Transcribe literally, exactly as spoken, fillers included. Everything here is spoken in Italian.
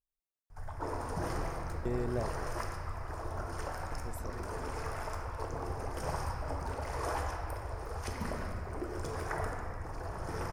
E lei. Questa è